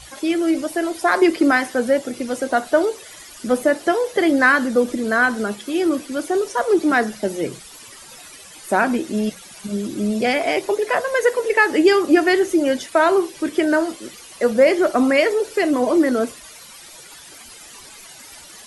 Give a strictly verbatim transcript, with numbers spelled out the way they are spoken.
aquilo e você não sabe o que mais fazer, porque você tá tão, você é tão treinado e doutrinado naquilo que você não sabe muito mais o que fazer, sabe? E, e, e é, é complicado, mas é complicado. E eu, e eu vejo assim, eu te falo porque não, eu vejo o mesmo fenômeno